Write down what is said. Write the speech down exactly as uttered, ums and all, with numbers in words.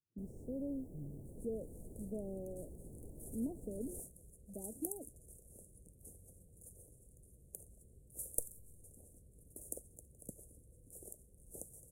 you sort of get the method back next.